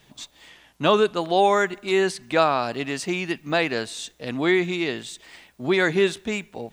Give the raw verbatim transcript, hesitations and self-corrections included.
Know that the Lord is God. It is He that made us, and we're His. We are His people.